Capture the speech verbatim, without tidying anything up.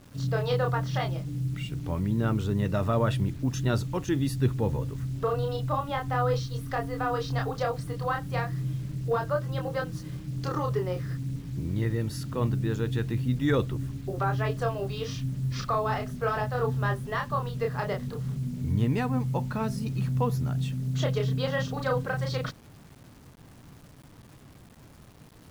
To niedopatrzenie. Przypominam, że nie dawałaś mi ucznia z oczywistych powodów. Bo nimi pomiatałeś i skazywałeś na udział w sytuacjach, łagodnie mówiąc, trudnych. Nie wiem, skąd bierzecie tych idiotów. Uważaj, co mówisz. Szkoła eksploratorów ma znakomitych adeptów. Nie miałem okazji ich poznać. Przecież bierzesz udział w procesie